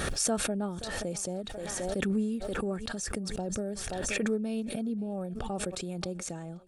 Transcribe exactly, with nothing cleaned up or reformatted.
Suffer not, they said, that we, who are Tuscans by birth, should remain any more in poverty and exile.